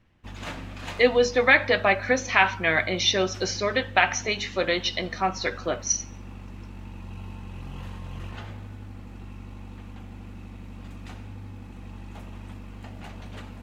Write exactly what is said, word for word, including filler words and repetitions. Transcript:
It was directed by Chris Hafner and shows assorted backstage footage and concert clips.